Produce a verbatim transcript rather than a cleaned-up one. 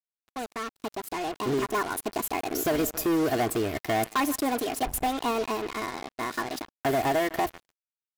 just started, and mm-hmm. Outlaws had just started. So it is two events a year, correct? Ours is two events a year, so yep, spring and, and uh, the holiday show. Are there other craft